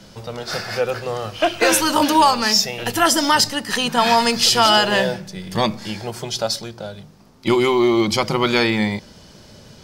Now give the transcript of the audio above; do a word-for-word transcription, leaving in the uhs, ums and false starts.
Também se apodera de nós. É a solidão do homem. Sim. Atrás da máscara que rita há um homem que chora. E, Pronto. E que no fundo está solitário. Eu, eu, eu já trabalhei em